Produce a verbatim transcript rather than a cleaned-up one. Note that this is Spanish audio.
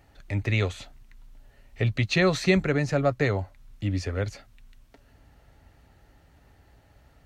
en tríos. El picheo siempre vence al bateo y viceversa.